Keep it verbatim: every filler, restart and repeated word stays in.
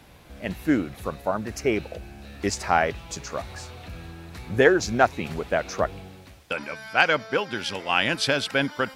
and food from farm to table is tied to trucks. There's nothing without trucking. The Nevada Builders Alliance has been